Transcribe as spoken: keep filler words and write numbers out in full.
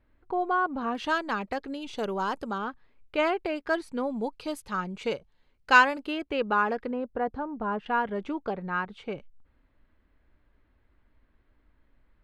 બેંકોમાં ભાષા નાટકની શરૂઆતમાં કેરટેકર્સનું મુખ્ય સ્થાન છે, કારણ કે તે બાળકને પ્રથમ ભાષા રજૂ કરનાર છે.